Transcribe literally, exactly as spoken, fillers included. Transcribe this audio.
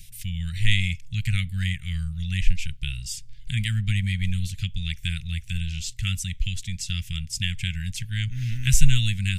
for, hey, look at how great our relationship is. I think everybody maybe knows a couple like that, like that is just constantly posting stuff on Snapchat or Instagram. Mm-hmm. S N L even has